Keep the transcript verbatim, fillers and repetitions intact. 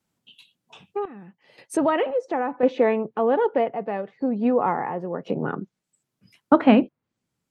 Yeah. So why don't you start off by sharing a little bit about who you are as a working mom? Okay.